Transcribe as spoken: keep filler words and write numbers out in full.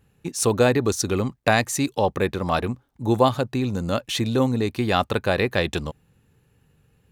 സ്വകാര്യ ബസുകളും ടാക്സി ഓപ്പറേറ്റർമാരും ഗുവാഹത്തിയിൽ നിന്ന് ഷില്ലോങ്ങിലേക്ക് യാത്രക്കാരെ കയറ്റുന്നു.